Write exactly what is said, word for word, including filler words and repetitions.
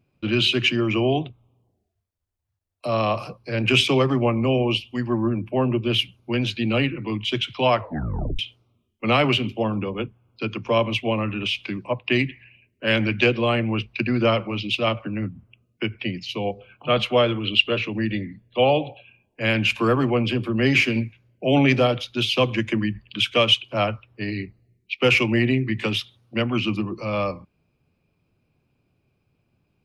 It is six years old. Uh, and just so everyone knows, we were informed of this Wednesday night about six o'clock when I was informed of it, that the province wanted us to update, and the deadline was to do that was this afternoon, fifteenth. So that's why there was a special meeting called. And for everyone's information, only that this subject can be discussed at a special meeting, because members of the uh,